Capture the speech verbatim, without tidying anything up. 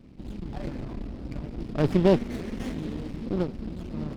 I think that